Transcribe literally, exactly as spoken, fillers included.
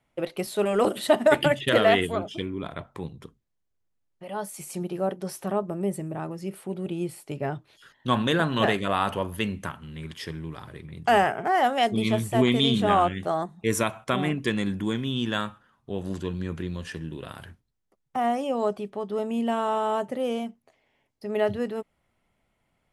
perché solo loro c'avevano Perché il ce l'aveva il telefono. cellulare, appunto. Però sì, sì, mi ricordo sta roba, a me sembrava così futuristica. No, me l'hanno Eh, regalato a venti anni il cellulare, i miei eh, genitori. eh, a me a Nel duemila, eh, diciassette diciotto. Mm. esattamente nel duemila ho avuto il mio primo cellulare. Eh, io tipo duemilatré, duemiladue,